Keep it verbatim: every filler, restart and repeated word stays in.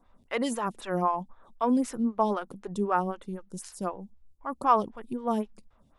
It is, after all, only symbolic of the duality of the soul, or call it what you like.